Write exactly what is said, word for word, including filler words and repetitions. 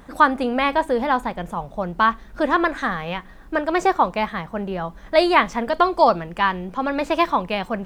ความจริงแม่ก็ซื้อให้เราใส่กันสองคนปะคือถ้ามันหายอ่ะมันก็ไม่ใช่ของแกหายคนเดียวและอีกอย่างฉันก็ต้องโกรธเหมือนกันเพราะมันไม่ใช่แค่ของแกคน